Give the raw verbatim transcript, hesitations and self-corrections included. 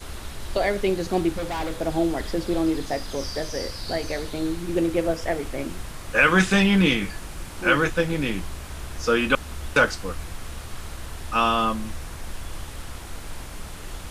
So everything just gonna be provided for the homework since we don't need a textbook. That's it. Like everything, you're gonna give us everything. Everything you need. Mm-hmm. Everything you need. So you don't need a textbook. Um.